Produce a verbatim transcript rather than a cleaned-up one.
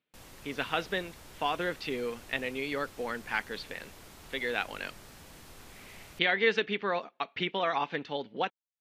He's a husband, father of two, and a New York-born Packers fan. Figure that one out. He argues that people are, people are often told what